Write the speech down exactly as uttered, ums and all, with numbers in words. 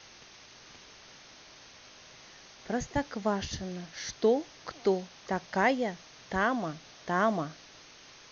простоквашино что кто такая тама тама